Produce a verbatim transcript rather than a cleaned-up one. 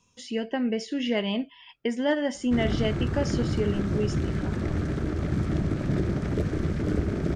solució també suggerent és la de cinegètica sociolingüística.